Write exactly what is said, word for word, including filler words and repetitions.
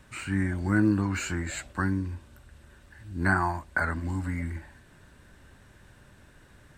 See When Lucy Spring now at a movie